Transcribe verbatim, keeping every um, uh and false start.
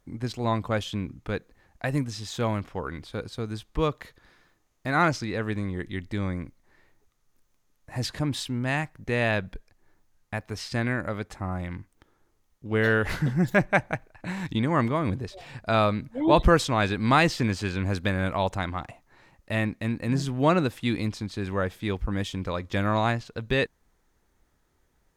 this long question, but I think this is so important. So, so this book, and honestly, everything you're you're doing, has come smack dab at the center of a time where you know where I'm going with this. Um, well, I'll personalize it. My cynicism has been at an all-time high, and and and this is one of the few instances where I feel permission to like generalize a bit.